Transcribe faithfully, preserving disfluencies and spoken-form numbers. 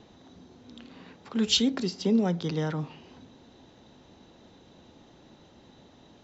включи кристину агилеру